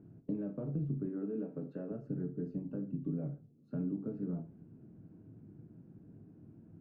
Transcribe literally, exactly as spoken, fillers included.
En la parte superior de la fachada se representa el titular, San Lucas se va.